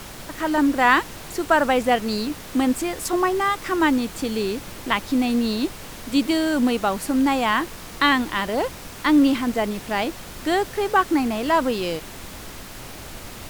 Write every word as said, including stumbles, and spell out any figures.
खालामग्रा सुपारभाइजारनि मोनसे समायना खामानि थिलि लाखिनायनि दिदोमै बाउसोमनाया आं आरो आंनि हान्जानिफ्राय गोख्रै बाख्नायनाय लाबोयो।